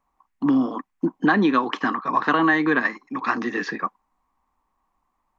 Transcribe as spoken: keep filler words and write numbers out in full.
もう何が起きたのかわからないぐらいの感じですよ。